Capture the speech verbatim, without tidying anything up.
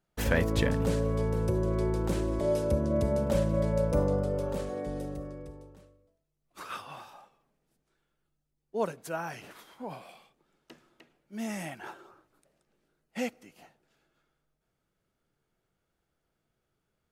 faith journey. What a day. Oh, man, hectic.